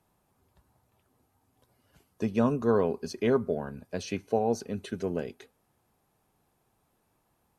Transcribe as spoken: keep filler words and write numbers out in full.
The young girl is airborne as she falls into the lake.